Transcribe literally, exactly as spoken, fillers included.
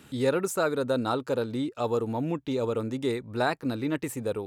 ಎರಡು ಸಾವಿರದ ನಾಲ್ಕರಲ್ಲಿ, ಅವರು ಮಮ್ಮುಟ್ಟಿ ಅವರೊಂದಿಗೆ ಬ್ಲ್ಯಾಕ್ ನಲ್ಲಿ ನಟಿಸಿದರು.